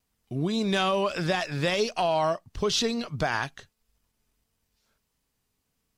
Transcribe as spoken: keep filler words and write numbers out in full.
We know that they are pushing back